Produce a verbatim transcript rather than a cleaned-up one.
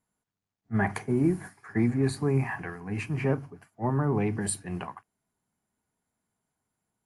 McCabe previously had a relationship with former Labour spin doctor.